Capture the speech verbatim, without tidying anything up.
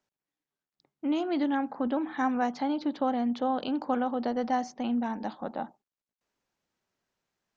نمیدونم کدوم هموطنی تو تورنتو این کلاهو داده دست این بنده خدا.